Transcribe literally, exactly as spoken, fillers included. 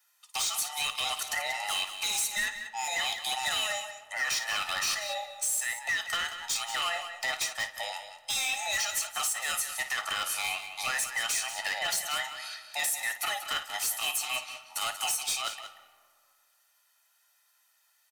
Пишите на электронную письме «Мой герой». Нажимая «Нашел» ссылка gmail точка ком и можете посылать фотографии наиспешных удовольствий. Посмотрим, как вы встретили две тысячи